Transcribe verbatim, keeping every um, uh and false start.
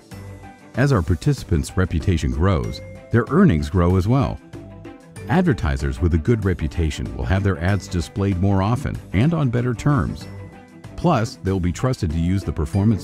As our participants' reputation grows, their earnings grow as well. Advertisers with a good reputation will have their ads displayed more often and on better terms. Plus, they'll be trusted to use the performance